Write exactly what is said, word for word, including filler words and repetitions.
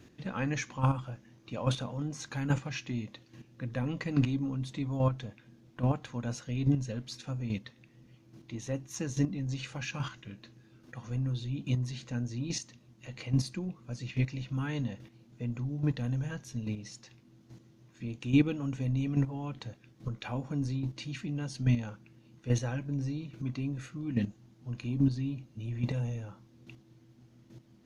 eine Sprache, die außer uns keiner versteht. Gedanken geben uns die Worte, dort, wo das Reden selbst verweht. Die Sätze sind in sich verschachtelt, doch wenn du sie in sich dann siehst, erkennst du, was ich wirklich meine, wenn du mit deinem Herzen liest. Wir geben und wir nehmen Worte und tauchen sie tief in das Meer. Wir salben sie mit den Gefühlen und geben sie nie wieder her.